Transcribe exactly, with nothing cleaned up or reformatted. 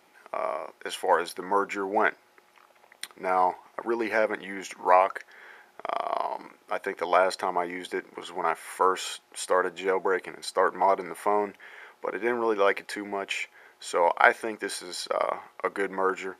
uh, as far as the merger went. Now, I really haven't used Rock. Um, I think the last time I used it was when I first started jailbreaking and start modding the phone, but I didn't really like it too much. So I think this is uh, a good merger.